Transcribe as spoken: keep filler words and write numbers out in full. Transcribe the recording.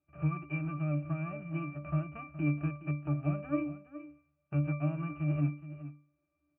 Could Amazon Prime's need for content be a good fit for Wondery? Those are all mentioned in